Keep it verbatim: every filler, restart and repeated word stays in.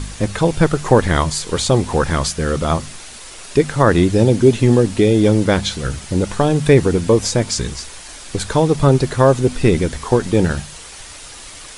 At Culpeper Courthouse, or some courthouse thereabout, Dick Hardy, then a good-humored, gay young bachelor, and the prime favorite of both sexes, was called upon to carve the pig at the court dinner.